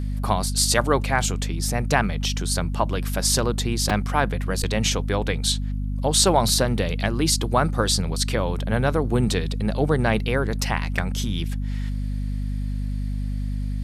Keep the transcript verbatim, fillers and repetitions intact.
caused several casualties and damage to some public facilities and private residential buildings. Also on Sunday, at least one person was killed and another wounded in an overnight air attack on Kyiv.